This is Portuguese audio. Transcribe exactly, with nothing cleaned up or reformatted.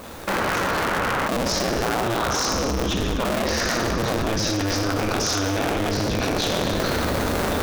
Observar o máximo, o objetivo é mais que você conhecimento da aplicação de mecanismos de funcionamento.